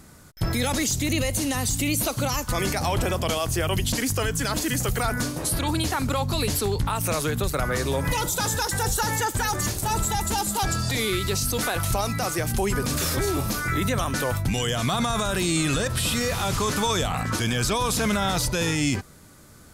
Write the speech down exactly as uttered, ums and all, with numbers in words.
Ty robíš štyri veci na štyristo krát? Maminka, a odtiaľ táto relácia robiť štyristo veci na štyristo krát? Strúhni tam brokolicu. A zrazu je to zdravé jedlo. Toč, toč, toč, toč, toč, toč, toč, toč, toč, toč, toč. Ty ideš super. Fantázia v pohybe. Ide vám to. Moja mama varí lepšie ako tvoja. Dnes o osemnástej